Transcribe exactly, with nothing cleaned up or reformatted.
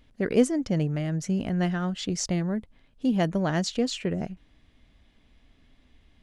"There isn't any Mamsie in the house," she stammered. "He had the last yesterday."